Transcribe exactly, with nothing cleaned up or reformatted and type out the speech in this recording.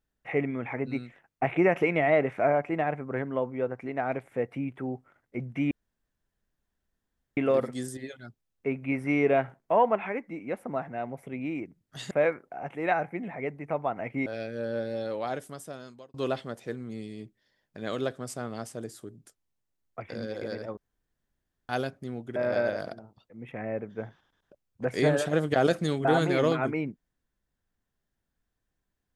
حلمي والحاجات دي. امم. اكيد هتلاقيني عارف، هتلاقيني عارف ابراهيم الابيض، هتلاقيني عارف تيتو، الديلر، الجزيرة. الجزيره. اه ما الحاجات دي يا اسطى، ما احنا مصريين، فاهم؟ هتلاقينا عارفين الحاجات دي طبعا اكيد. أه وعارف مثلا برضو لأحمد حلمي، أنا أقول لك مثلا عسل أسود. الفيلم ده جامد أه قوي. جعلتني مجر... أه آه مش عارف ده، بس إيه مش عارف جعلتني مع مجرما يا مين مع راجل. مين؟